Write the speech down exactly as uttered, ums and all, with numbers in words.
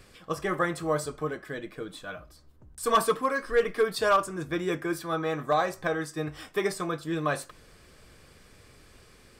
Let's get right into our supporter creator code shoutouts. So my supporter creator code shoutouts in this video goes to my man Rise Pedersen. Thank you so much for using my